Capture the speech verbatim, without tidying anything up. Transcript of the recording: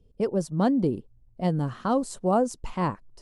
It was Monday, and the house was packed.